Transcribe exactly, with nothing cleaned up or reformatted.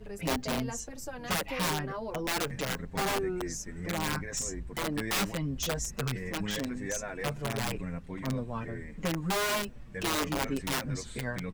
rescate de las personas que van a bordo. Those blacks and often just the reflections of the light on the water. They really gave you the atmosphere